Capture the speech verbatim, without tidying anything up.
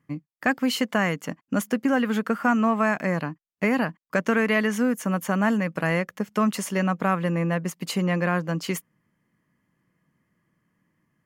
Как вы считаете, наступила ли в ЖКХ новая эра? Эра, в которой реализуются национальные проекты, в том числе направленные на обеспечение граждан чистой